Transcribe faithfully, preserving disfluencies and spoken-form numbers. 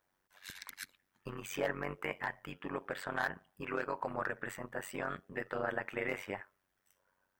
Inicialmente a título personal y luego como representación de toda la clerecía.